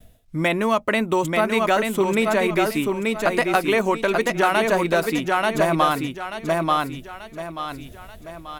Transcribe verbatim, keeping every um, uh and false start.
ਮੈਨੂੰ ਆਪਣੇ ਦੋਸਤਾਂ ਦੀ ਗੱਲ ਸੁਣਨੀ ਚਾਹੀਦੀ ਸੀ ਅਤੇ ਅਗਲੇ ਹੋਟਲ ਵਿੱਚ ਜਾਣਾ ਚਾਹੀਦਾ ਸੀ। ਮਹਿਮਾਨ ਮਹਿਮਾਨ ਮਹਿਮਾਨ ਮਹਿਮਾਨ